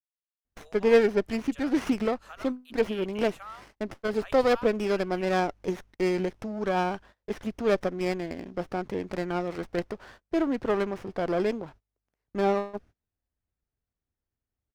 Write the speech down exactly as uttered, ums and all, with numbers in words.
Desde principios de siglo siempre he sido en inglés. Entonces todo he aprendido de manera eh, lectura, escritura también, eh, bastante entrenado al respecto, pero mi problema es soltar la lengua. Me ha